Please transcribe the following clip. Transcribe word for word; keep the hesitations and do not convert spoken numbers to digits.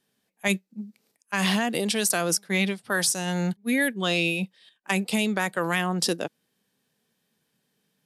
I I had interest. I was a creative person. Weirdly, I came back around to the